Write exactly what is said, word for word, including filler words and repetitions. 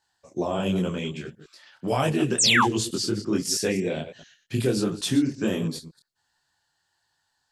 lying in a manger. Why did the angel specifically say that? Because of two things.